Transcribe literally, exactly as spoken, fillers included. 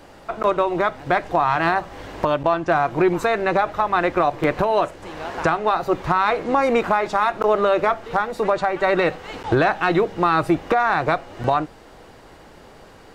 โนดมครับแบ็คขวานะเปิดบอลจากริมเส้นนะครับเข้ามาในกรอบเขตโทษจังหวะสุดท้ายไม่มีใครชาร์จโดนเลยครับทั้งสุภชัยใจเด็ดและอายุมาซิก้าครับบอล